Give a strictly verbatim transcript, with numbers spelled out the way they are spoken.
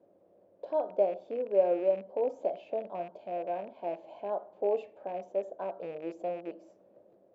Talk that he will reimpose sanctions on Tehran have helped push prices up in recent weeks.